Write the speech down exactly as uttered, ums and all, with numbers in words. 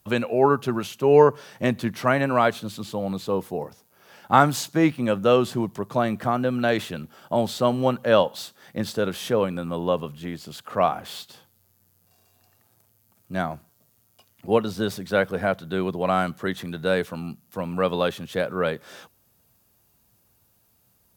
in order to restore and to train in righteousness and so on and so forth. I'm speaking of those who would proclaim condemnation on someone else instead of showing them the love of Jesus Christ. Now, what does this exactly have to do with what I am preaching today from, from Revelation chapter eight?